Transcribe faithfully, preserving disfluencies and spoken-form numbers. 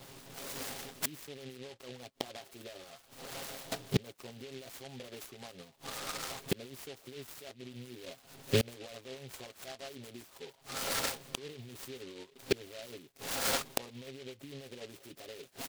Hizo de mi boca una espada afilada, me escondió en la sombra de su mano, me hizo flecha bruñida, me guardó en su aljaba y me dijo, tú eres mi siervo, Israel, por medio de ti me glorificaré.